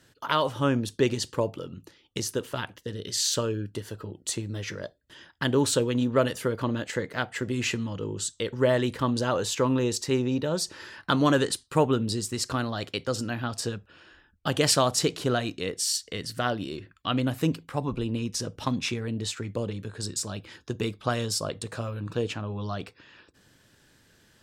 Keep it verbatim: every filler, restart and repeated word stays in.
Out-of-home's biggest problem is the fact that it is so difficult to measure it. And also, when you run it through econometric attribution models, it rarely comes out as strongly as T V does. And one of its problems is this kind of like, it doesn't know how to, I guess, articulate its its value. I mean, I think it probably needs a punchier industry body, because it's like the big players like Deco and Clear Channel were like,